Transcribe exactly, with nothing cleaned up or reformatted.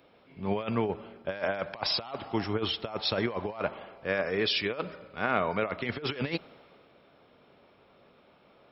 no ano é, passado, cujo resultado saiu agora é, este ano, né? Ou melhor, quem fez o Enem